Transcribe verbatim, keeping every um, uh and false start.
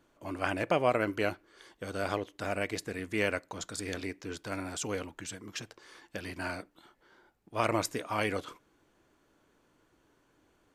on vähän epävarmempia, joita ei haluttu tähän rekisteriin viedä, koska siihen liittyy sitten aina nämä suojelukysymykset. Eli nämä varmasti aidot